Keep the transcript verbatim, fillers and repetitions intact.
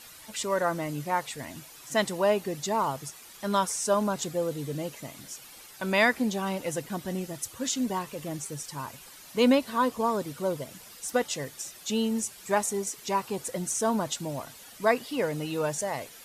offshored our manufacturing, sent away good jobs, and lost so much ability to make things. American Giant is a company that's pushing back against this tide. They make high-quality clothing, sweatshirts, jeans, dresses, jackets, and so much more, right here in the U S A.